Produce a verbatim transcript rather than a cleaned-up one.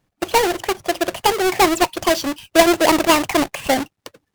The show was credited with extending the firm's reputation beyond the underground comics scene.